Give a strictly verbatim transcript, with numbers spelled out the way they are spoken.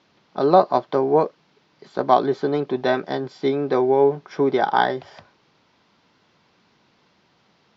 A lot of the work is about listening to them and seeing the world through their eyes